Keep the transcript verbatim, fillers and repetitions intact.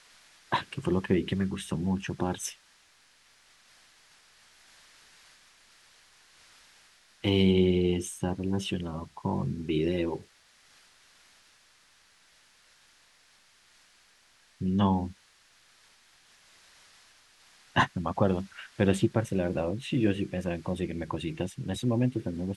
Ah, ¿qué fue lo que vi que me gustó mucho, parce? Eh, está relacionado con video. No, ah, no me acuerdo. Pero sí, parce, la verdad, sí, yo sí pensaba en conseguirme cositas. En estos momentos también me